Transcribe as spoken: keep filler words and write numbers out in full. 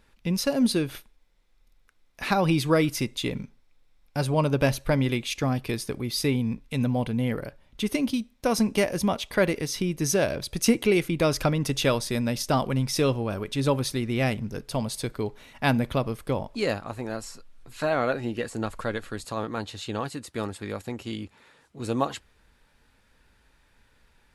In terms of how he's rated, Jim, as one of the best Premier League strikers that we've seen in the modern era, do you think he doesn't get as much credit as he deserves, particularly if he does come into Chelsea and they start winning silverware, which is obviously the aim that Thomas Tuchel and the club have got? Yeah, I think that's fair. I don't think he gets enough credit for his time at Manchester United, to be honest with you. I think he was a much